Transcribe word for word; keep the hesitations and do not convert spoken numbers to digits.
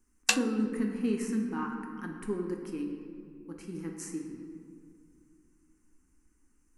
So Lucan hastened back and told the king what he had seen.